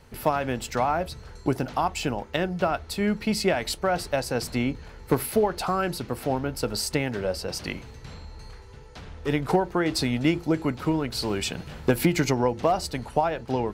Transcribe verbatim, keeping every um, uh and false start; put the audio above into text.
five inch drives with an optional M dot two P C I Express S S D for four times the performance of a standard S S D. It incorporates a unique liquid cooling solution that features a robust and quiet blower